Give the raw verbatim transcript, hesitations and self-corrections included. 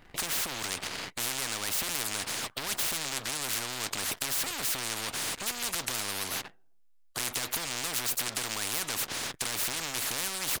Шуры. Елена Васильевна очень любила животных и сына своего немного баловала. При таком множестве дармоедов Трофим Михайлович